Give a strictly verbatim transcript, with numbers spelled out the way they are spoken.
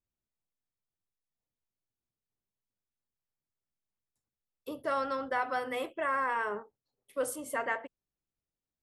Então não dava nem pra, tipo assim, se adaptar.